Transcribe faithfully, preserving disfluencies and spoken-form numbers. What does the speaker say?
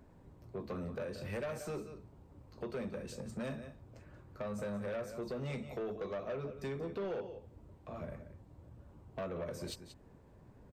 ことに対して減らすことに対してですね、感染を減らすことに効果があるっていうことを、はい、アドバイスして